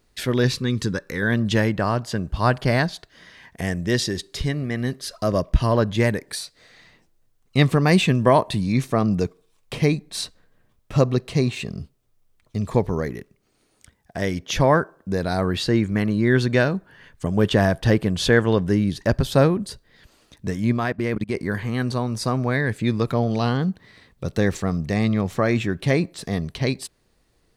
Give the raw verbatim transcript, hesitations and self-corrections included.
Thanks for listening to the Aaron J. Dodson podcast, and this is ten minutes of apologetics. Information brought to you from the Cates Publication Incorporated, a chart that I received many years ago, from which I have taken several of these episodes that you might be able to get your hands on somewhere if you look online, but they're from Daniel Fraser Cates and Cates